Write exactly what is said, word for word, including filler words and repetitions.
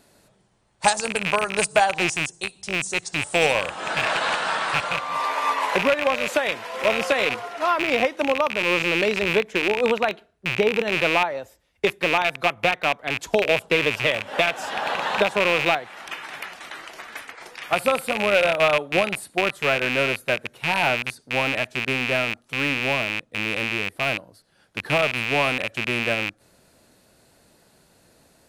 Hasn't been burned this badly since eighteen sixty-four. It really was insane. It was insane. No, I mean, hate them or love them, it was an amazing victory. It was like David and Goliath if Goliath got back up and tore off David's head. That's, that's what it was like. I saw somewhere that uh, one sports writer noticed that the Cavs won after being down three one in the N B A Finals. The Cubs won after being down